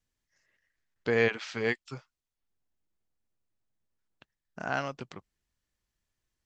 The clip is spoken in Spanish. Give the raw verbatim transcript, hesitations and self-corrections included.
Perfecto. Ah, no te preocupes.